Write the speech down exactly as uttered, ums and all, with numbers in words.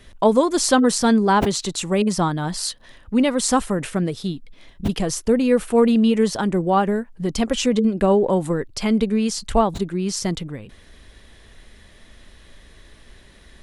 Although the summer sun lavished its rays on us, we never suffered from the heat, because thirty or forty meters underwater, the temperature didn't go over ten degrees, twelve degrees centigrade.